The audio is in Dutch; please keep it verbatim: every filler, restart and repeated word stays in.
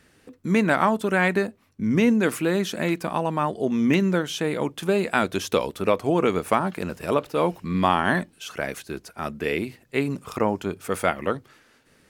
Minder autorijden, minder vlees eten allemaal om minder C O twee uit te stoten. Dat horen we vaak en het helpt ook, maar, schrijft het A D, één grote vervuiler.